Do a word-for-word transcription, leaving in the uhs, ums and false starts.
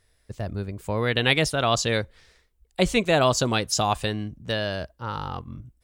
with that moving forward. And I guess that also, I think that also might soften the, um,